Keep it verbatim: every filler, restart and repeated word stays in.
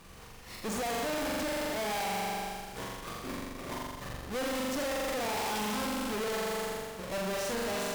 It's like when we took, uh, when we took uh, a handful of the surface